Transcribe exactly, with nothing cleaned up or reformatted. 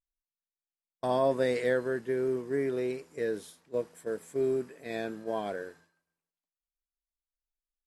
All they ever do really is look for food and water.